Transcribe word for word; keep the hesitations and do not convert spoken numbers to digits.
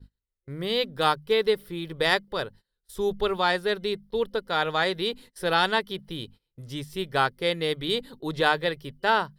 में गाह्कै दे फीडबैक पर सुपरवाइज़र दी तुर्त कारवाई दी सराह्‌ना कीती जिस्सी गाह्कै ने बी उजागर कीता।